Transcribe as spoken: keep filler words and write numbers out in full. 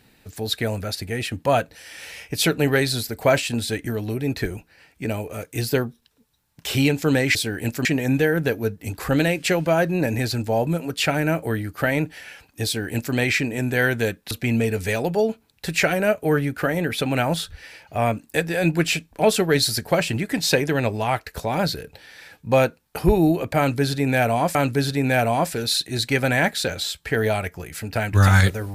a full-scale investigation. But it certainly raises the questions that you're alluding to. You know, uh, is there key information or information in there that would incriminate Joe Biden and his involvement with China or Ukraine? Is there information in there that is being made available to China or Ukraine or someone else? Um, and, and which also raises the question, you can say they're in a locked closet, but who, upon visiting that office, upon visiting that office is given access periodically from time to time? Right.